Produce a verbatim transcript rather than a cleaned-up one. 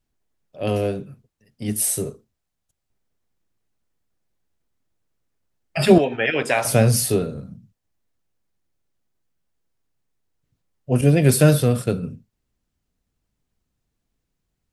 呃，一次，而且我没有加酸笋，我觉得那个酸笋很